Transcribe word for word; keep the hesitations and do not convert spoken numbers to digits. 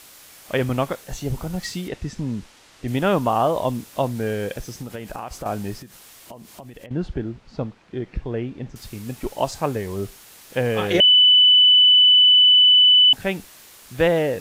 Og jeg må nok, altså jeg må godt nok sige, at det sådan, det minder jo meget om, om øh, altså sådan rent artstyle-mæssigt, om, om et andet spil, som øh, Klei Entertainment jo også har lavet. Øh, ah, ja. Omkring, hvad,